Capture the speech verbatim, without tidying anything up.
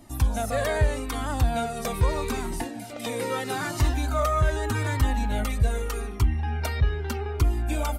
Say now, so focus. You are not typical, you're not an ordinary girl. You have